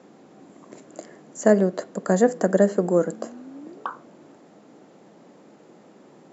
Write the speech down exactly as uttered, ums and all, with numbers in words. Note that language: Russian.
салют покажи фотографию город